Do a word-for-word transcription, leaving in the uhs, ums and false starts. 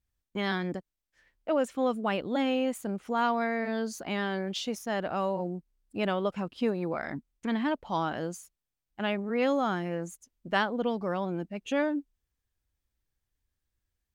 and it was full of white lace and flowers. And she said, "Oh, you know, look how cute you were." And I had a pause, and I realized that little girl in the picture